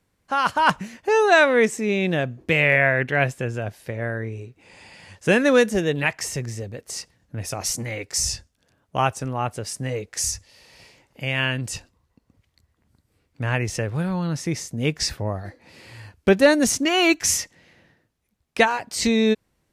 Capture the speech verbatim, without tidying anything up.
Ha ha! Who ever seen a bear dressed as a fairy? So then they went to the next exhibit and they saw snakes. Lots and lots of snakes. And Maddie said, what do I want to see snakes for? But then the snakes got to